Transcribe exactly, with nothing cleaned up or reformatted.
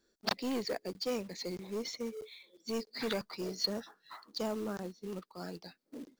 Mabwiriza agenga serivisi z ikwirakwiza ry amazi mu Rwanda